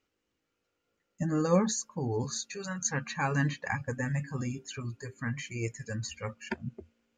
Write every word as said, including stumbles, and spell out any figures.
In lower school, students are challenged academically through differentiated instruction.